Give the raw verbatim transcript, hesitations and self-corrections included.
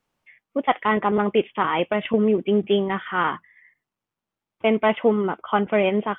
ผู้จัดการกำลังติดสายประชุมอยู่จริงๆอะค่ะเป็นประชุมแบบคอนเฟอเรนซ์อะ